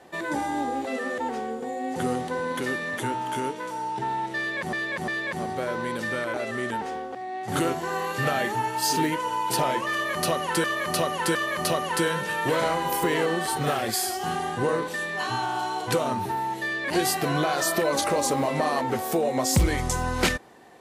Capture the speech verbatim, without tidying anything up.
Good, good, good, good. My bad meaning bad, bad meaning. Good night, sleep tight, tucked in, tucked in, tucked in, well, feels nice. Work done. It's them last thoughts crossing my mind before my sleep.